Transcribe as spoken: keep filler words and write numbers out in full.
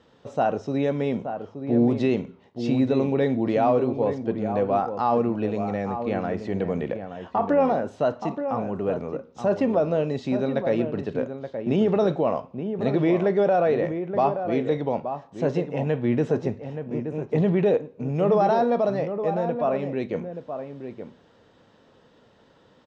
സരസ്വതിയമ്മയും പൂജയും ശീതളും കൂടെയും കൂടി ആ ഒരു ഹോസ്പിറ്റലിന്റെ ആ ഒരു ഉള്ളിൽ ഇങ്ങനെ നിൽക്കുകയാണ് ഐസിയുന്റെ മുന്നിൽ. അപ്പോഴാണ് സച്ചിൻ അങ്ങോട്ട് വരുന്നത്. സച്ചിൻ വന്നു കഴിഞ്ഞ് ശീതളിന്റെ കയ്യിൽ പിടിച്ചിട്ട്, നീ ഇവിടെ നിൽക്കുവാണോ? നിനക്ക് വീട്ടിലേക്ക് വരാറായില്ലേ? വാ വീട്ടിലേക്ക് പോകാം. സച്ചിൻ, എന്നെ വിട് സച്ചിൻ, എന്നെ വിട്, നിന്നോട് വരാനല്ലേ പറഞ്ഞേ എന്ന് പറയുമ്പോഴേക്കും